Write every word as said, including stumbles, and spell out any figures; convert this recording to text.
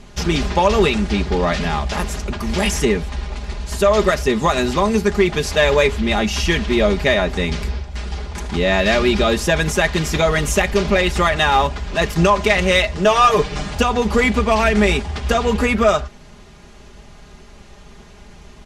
actually following people right now. That's aggressive. So aggressive. Right, as long as the creepers stay away from me, I should be okay, I think. Yeah, there we go. Seven seconds to go. We're in second place right now. Let's not get hit. No! Double creeper behind me. Double creeper.